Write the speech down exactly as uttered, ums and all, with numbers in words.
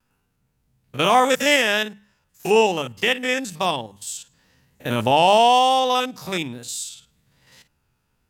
that are within, full of dead men's bones, and of all uncleanness.